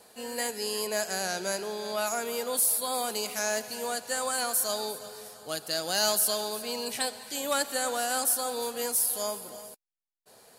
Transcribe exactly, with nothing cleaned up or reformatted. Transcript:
الذين آمنوا وعملوا الصالحات وتواصوا وتواصوا بالحق وتواصوا بالصبر